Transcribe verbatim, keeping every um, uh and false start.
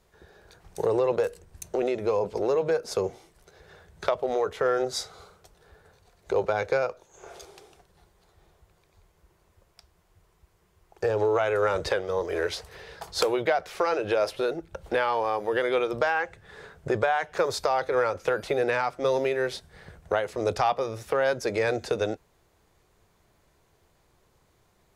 We're a little bit, we need to go up a little bit, so a couple more turns, go back up. And we're right around ten millimeters. So we've got the front adjusted. Now um, we're gonna go to the back. The back comes stock at around thirteen and a half millimeters, right from the top of the threads, again, to the